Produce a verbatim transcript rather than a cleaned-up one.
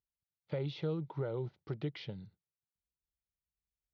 Facial growth prediction.